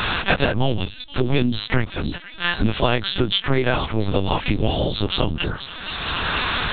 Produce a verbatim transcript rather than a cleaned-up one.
At that moment, the wind strengthened, and the flag stood straight out over the lofty walls of Sumter.